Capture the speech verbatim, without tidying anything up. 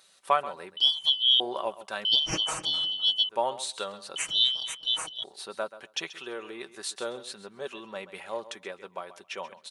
Finally, all of the bond stones are so that particularly the stones in the middle may be held together by the joints.